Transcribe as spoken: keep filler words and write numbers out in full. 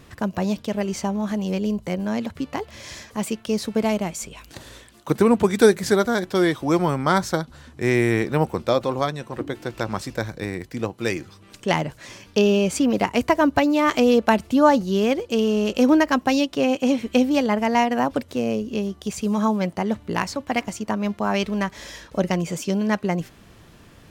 las campañas que realizamos a nivel interno del hospital, así que súper agradecida. Contémonos un poquito de qué se trata esto de Juguemos en Masa. Eh, le hemos contado todos los años con respecto a estas masitas eh, estilo Play-Doh. Claro. Eh, sí, mira, esta campaña eh, partió ayer. Eh, es una campaña que es, es bien larga, la verdad, porque eh, quisimos aumentar los plazos para que así también pueda haber una organización, una planificación